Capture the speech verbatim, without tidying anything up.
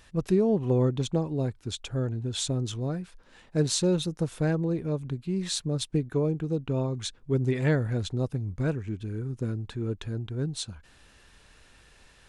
But the old lord does not like this turn in his son's life, and says that the family of De Guise must be going to the dogs when the heir has nothing better to do than to attend to insects.